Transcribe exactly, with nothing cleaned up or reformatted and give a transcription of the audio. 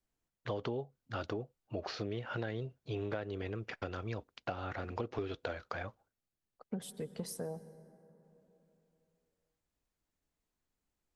너도 나도 목숨이 하나인 인간임에는 변함이 없다라는 걸 보여줬다 할까요? 그럴 수도 있겠어요.